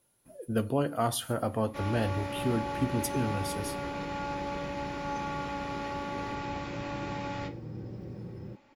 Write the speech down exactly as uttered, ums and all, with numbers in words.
The boy asks her about the man who cured people's illnesses.